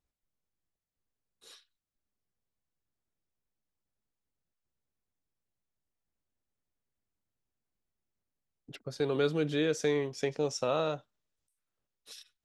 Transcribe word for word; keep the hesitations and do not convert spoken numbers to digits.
Tipo assim, no mesmo dia, sem, sem cansar.